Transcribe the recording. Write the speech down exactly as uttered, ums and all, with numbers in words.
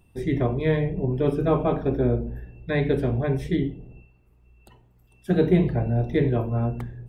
系统，因为我们都知道 buck 的那一个转换器，这个电感啊、电容啊，